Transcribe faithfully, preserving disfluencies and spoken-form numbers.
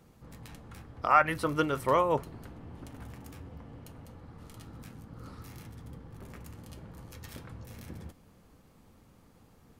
I need something to throw.